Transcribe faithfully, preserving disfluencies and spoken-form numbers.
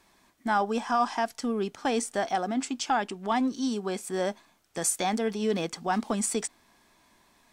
Now we have to replace the elementary charge one E with the, the standard unit one point six.